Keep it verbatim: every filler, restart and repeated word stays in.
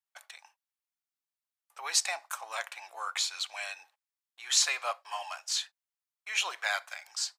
The way stamp collecting works is when you save up moments, usually bad things,